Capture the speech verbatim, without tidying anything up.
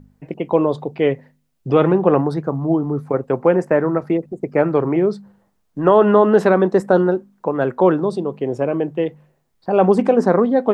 gente que conozco que duermen con la música muy, muy fuerte, o pueden estar en una fiesta y se quedan dormidos. No, no necesariamente están al- con alcohol, ¿no? Sino que necesariamente, o sea, la música les arrulla